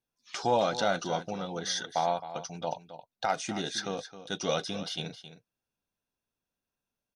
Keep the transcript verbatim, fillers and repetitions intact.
托尔站主要功能为始发和中道，大区列车则主要经停。